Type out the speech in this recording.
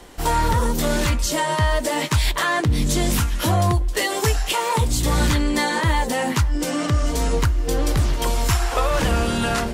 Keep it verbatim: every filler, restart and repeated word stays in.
Fall for each other, I'm just hoping we catch one another.